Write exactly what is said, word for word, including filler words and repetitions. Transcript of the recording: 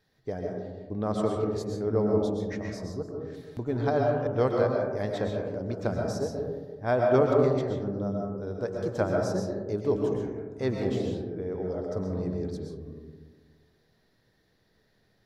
Yani bundan sonraki neslin öyle olmaması büyük şanssızlık. Bugün her dört genç erkekten bir tanesi, her dört genç kadından da iki tanesi evde oturuyor. Ev gençleri olarak tanımlayabiliriz biz.